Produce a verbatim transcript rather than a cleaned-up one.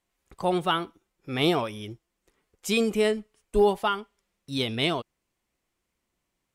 空方没有赢，今天多方也没有